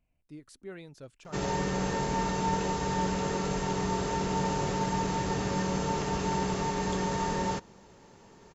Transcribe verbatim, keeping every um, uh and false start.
The experience of China.